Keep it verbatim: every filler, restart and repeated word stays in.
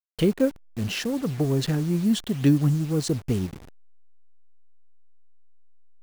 Take her and show the boys how you used to do when you was a baby.